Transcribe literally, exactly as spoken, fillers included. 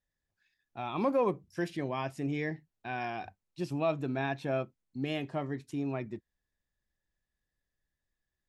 Uh, I'm gonna go with Christian Watson here. Uh, just love the matchup, man coverage team like the